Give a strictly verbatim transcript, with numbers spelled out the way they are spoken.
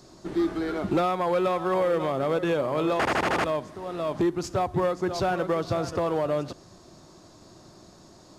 No man, we love Rory man, over there. We love Stone Love. People stop work with China Brush and Stonewall.